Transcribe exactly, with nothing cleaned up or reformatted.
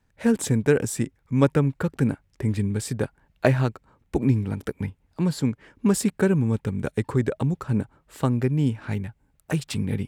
Health centre ꯑꯁꯤ ꯃꯇꯝ ꯀꯛꯇꯅ ꯊꯤꯡꯖꯤꯟꯕꯁꯤꯗ ꯑꯩꯍꯥꯛ ꯄꯨꯛꯅꯤꯡ ꯂꯥꯡꯇꯛꯅꯩ, ꯑꯃꯁꯨꯡ ꯃꯁꯤ ꯀꯔꯝꯕ ꯃꯇꯝꯗ ꯑꯩꯈꯣꯏꯗ ꯑꯃꯨꯛ ꯍꯟꯅ ꯐꯪꯒꯅꯤ ꯍꯥꯏꯅ ꯑꯩ ꯆꯤꯡꯅꯔꯤ ꯫